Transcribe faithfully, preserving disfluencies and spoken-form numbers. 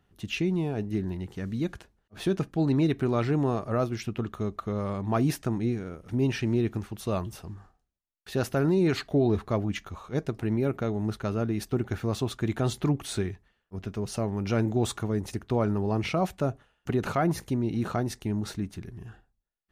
течение, отдельный некий объект. Все это в полной мере приложимо разве что только к маистам и в меньшей мере конфуцианцам. Все остальные школы, в кавычках, это пример, как бы мы сказали, историко-философской реконструкции вот этого самого джайнгосского интеллектуального ландшафта пред ханьскими и ханьскими мыслителями.